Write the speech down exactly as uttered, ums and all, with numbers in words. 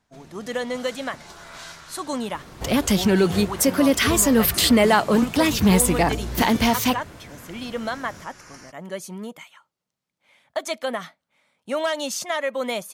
Erdtechnologie zirkuliert heiße Luft schneller und gleichmäßiger für ein perfekt... 어쨌거나 용왕이 신하를 보내